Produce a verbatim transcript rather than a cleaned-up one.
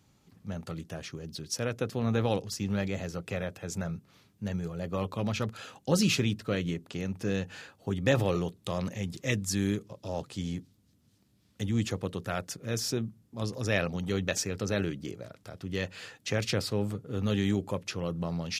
mentalitású edzőt szeretett volna, de valószínűleg ehhez a kerethez nem, nem ő a legalkalmasabb. Az is ritka egyébként, hogy bevallottan egy edző, aki egy új csapatot át, ez az, az elmondja, hogy beszélt az elődjével. Tehát ugye Csercseszov nagyon jó kapcsolatban van